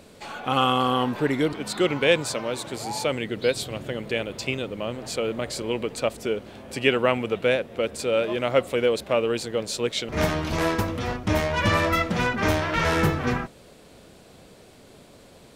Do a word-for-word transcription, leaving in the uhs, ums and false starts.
Um, pretty good. It's good and bad in some ways because there's so many good batsmen. I think I'm down to ten at the moment, so it makes it a little bit tough to, to get a run with the bat. But uh, you know, hopefully that was part of the reason I got in selection.